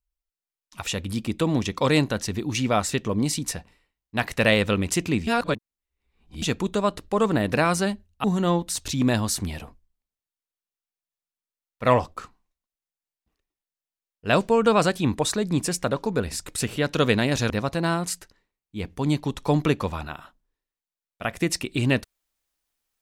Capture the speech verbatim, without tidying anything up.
Avšak díky tomu, že k orientaci využívá světlo měsíce, na které je velmi citlivý, může putovat po rovné dráze a uhnout z přímého směru. Prolog. Leopoldova zatím poslední cesta do Kobylis k psychiatrovi na jaře devatenáct je poněkud komplikovaná. Prakticky ihned